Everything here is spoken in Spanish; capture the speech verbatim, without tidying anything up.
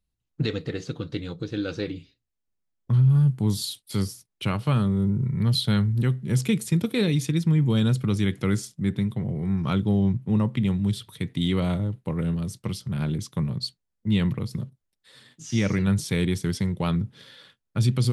de meter este contenido pues en la serie. Ah, pues, pues chafa, no sé. Yo es que siento que hay series muy buenas, pero los directores meten como un- algo, una opinión muy subjetiva, problemas personales con los miembros, ¿no? Y arruinan Sí, series de vez en cuando. Así pasó